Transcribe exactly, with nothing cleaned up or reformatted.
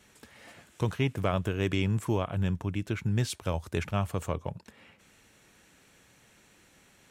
Konkret warnte Rebeen vor einem politischen Missbrauch der Strafverfolgung.